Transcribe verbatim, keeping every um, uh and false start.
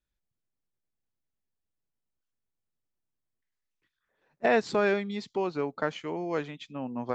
É só eu e minha esposa. O cachorro a gente não, não vai